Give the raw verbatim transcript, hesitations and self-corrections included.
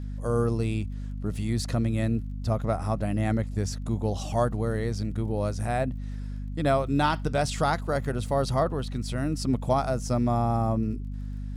early reviews coming in talk about how dynamic this Google hardware is, and Google has had, you know, not the best track record as far as hardware is concerned. Some uh, some um,